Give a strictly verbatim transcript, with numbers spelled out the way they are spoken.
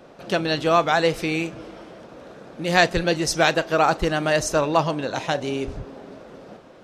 كم من الجواب عليه في نهاية المجلس بعد قراءتنا ما يسر الله من الأحاديث.